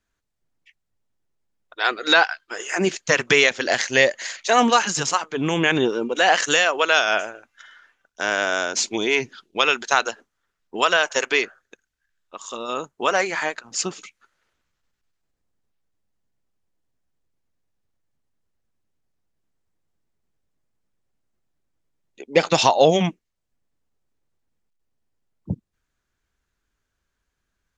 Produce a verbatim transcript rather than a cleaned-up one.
يعني لا، يعني في التربيه، في الاخلاق. عشان انا ملاحظ يا صاحبي انهم يعني لا اخلاق ولا آه اسمه ايه، ولا البتاع ده، ولا تربيه، خ- ولا اي حاجه، صفر. بياخدوا حقهم.